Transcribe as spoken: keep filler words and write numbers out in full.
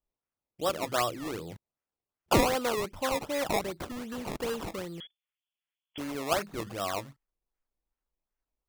What about you? I am a reporter at a T V station. Do you like your job?